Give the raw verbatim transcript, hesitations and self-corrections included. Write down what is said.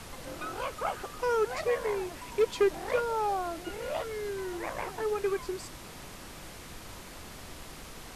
Oh, Timmy, it's your dog. I wonder what some...